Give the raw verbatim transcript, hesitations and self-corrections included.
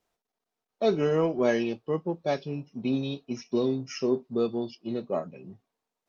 A girl wearing a purple patterned beanie is blowing soap bubbles in a garden.